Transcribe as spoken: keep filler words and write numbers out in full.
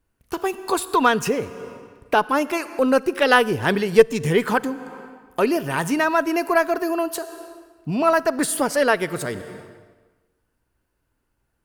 तपाईँ कस्तो मान्छे? तपाईँकै उन्नतिका लागि हामीले यति धेरै खट्यौँ, अहिले राजीनामा दिने कुरा गर्दै हुनुहुन्छ? मलाई त विश्वासै लागेको छैन।